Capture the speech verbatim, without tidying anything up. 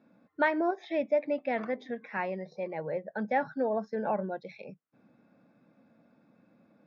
Mae modd rhedeg neu gerdded trwy'r cae yn y lle newydd, ond dewch nôl os yw'n ormod i chi.